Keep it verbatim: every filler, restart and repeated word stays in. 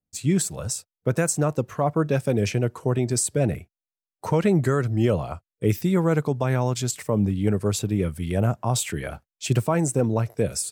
is useless, but that's not the proper definition according to Spenny. Quoting Gerd Müller, a theoretical biologist from the University of Vienna, Austria, she defines them like this.